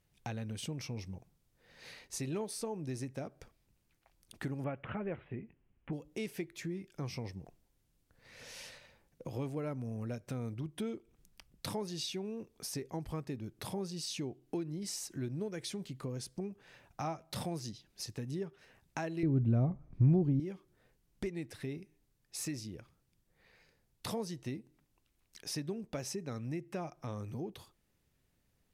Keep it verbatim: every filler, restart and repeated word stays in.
à la notion de changement. C'est l'ensemble des étapes que l'on va traverser pour effectuer un changement. Revoilà mon latin douteux. Transition, c'est emprunté de transitio onis, le nom d'action qui correspond à transi, c'est-à-dire aller au-delà, mourir, pénétrer, saisir. Transiter, c'est donc passer d'un état à un autre,